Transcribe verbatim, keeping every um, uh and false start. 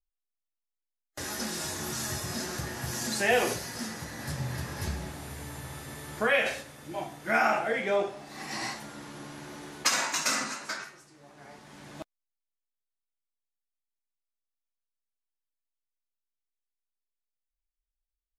Settle. Press. Come on. Drive. There you go.